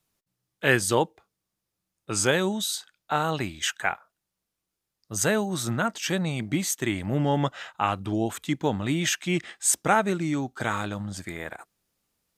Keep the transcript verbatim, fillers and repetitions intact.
Ezop, Zeus a líška. Zeus, nadšený bystrým umom a dôvtipom líšky, spravili ju kráľom zvierat.